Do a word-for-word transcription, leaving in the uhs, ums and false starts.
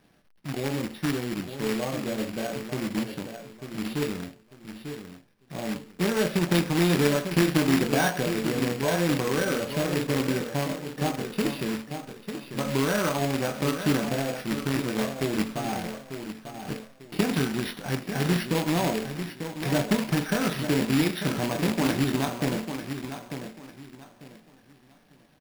more than two eighty, so a lot of that is batting pretty decent, considering. considering. Um, interesting thing for me is that our kid's going to be the backup again. They brought in Barrera, so it's going to be a com- competition, competition, but Barrera only got thirteen at bats and Prince got forty-five. Kinzer just, I, I just don't know. I just don't know. Because I think Contreras is going to D H sometime. I think when he's not going to, he's not going to.